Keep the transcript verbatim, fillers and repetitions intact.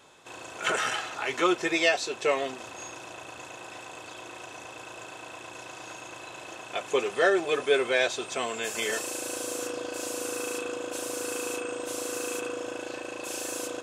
I go to the acetone. I put a very little bit of acetone in here.